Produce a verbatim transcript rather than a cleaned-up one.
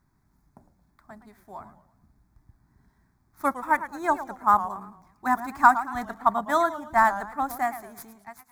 twenty-four. For part E of the problem, we have to calculate the probability that the process is